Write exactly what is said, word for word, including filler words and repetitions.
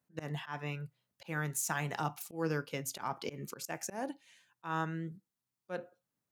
than having parents sign up for their kids to opt in for sex ed. Um, but